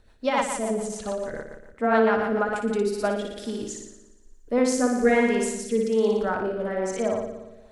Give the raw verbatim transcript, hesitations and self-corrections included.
Yes, said Missus Tolford, drawing out her much-reduced bunch of keys. There's some brandy Sister Dean brought me when I was ill.